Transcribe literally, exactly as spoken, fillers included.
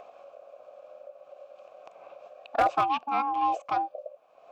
Алфавит на английском.